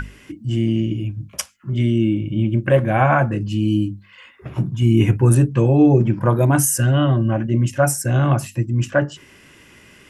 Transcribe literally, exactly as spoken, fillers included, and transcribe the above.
de, de, de empregada, de, de repositor, de programação, na área de administração, assistente administrativo.